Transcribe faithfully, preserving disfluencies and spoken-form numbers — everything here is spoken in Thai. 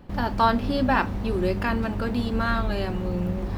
แต่ตอนที่แบบอยู่ด้วยกันมันก็ดีมากเลยอะมึง